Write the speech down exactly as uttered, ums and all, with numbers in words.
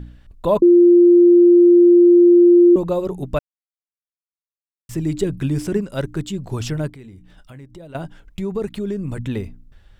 रोगावर उपाय पेनिसिलिनच्या ग्लिसरीन अर्कची घोषणा केली आणि त्याला ट्यूबरक्युलिन म्हटले.